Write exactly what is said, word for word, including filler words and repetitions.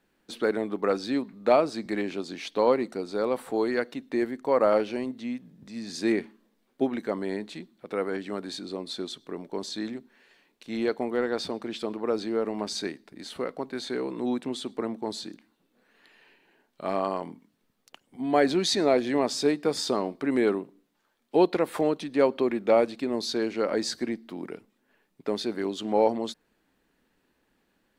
presbiteriana do Brasil, das igrejas históricas, ela foi a que teve coragem de dizer publicamente, através de uma decisão do seu Supremo Concílio, que a Congregação Cristã do Brasil era uma seita. Isso foi, aconteceu no último Supremo Concílio. Ah, mas os sinais de uma seita são, primeiro, outra fonte de autoridade que não seja a Escritura. Então, você vê, os mormons